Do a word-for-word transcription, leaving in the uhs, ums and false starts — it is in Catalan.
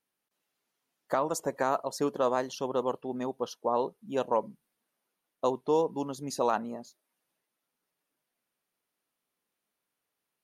Cal destacar el seu treball sobre Bartomeu Pasqual i a Rom, autor d'unes miscel·lànies.